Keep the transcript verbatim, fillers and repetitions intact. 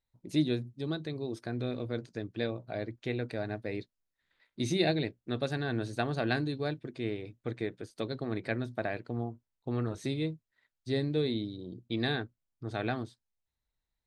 Sí, yo, yo mantengo buscando ofertas de empleo, a ver qué es lo que van a pedir. Y sí, hágale, no pasa nada, nos estamos hablando igual porque, porque pues toca comunicarnos para ver cómo, cómo nos sigue yendo y, y nada, nos hablamos.